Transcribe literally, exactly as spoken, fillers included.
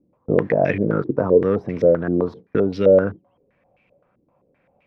Oh god, who knows what the hell those things are now. Those, those uh,